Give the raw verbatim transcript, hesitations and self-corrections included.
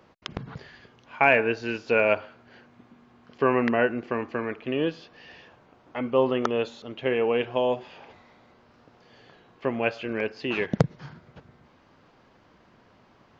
Hi, this is uh, Furman Martin from Furman Canoes. I'm building this Ontario Whitehull from Western Red Cedar.